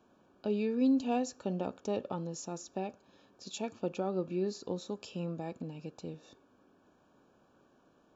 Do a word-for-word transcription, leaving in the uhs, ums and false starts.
A urine test conducted on the suspect to check for drug abuse also came back negative